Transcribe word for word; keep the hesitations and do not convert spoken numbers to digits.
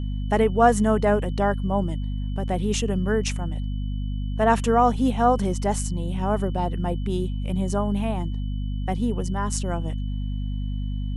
that it was no doubt a dark moment, but that he should emerge from it. That after all he held his destiny, however bad it might be, in his own hand, that he was master of it.